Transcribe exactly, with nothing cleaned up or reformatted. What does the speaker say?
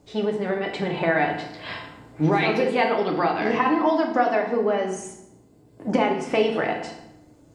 He was never meant to inherit. Right, because he had an older brother. He had an older brother who was Daddy's favorite.